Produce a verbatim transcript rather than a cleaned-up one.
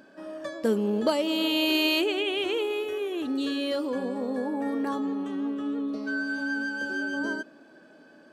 từng bấy nhiêu năm.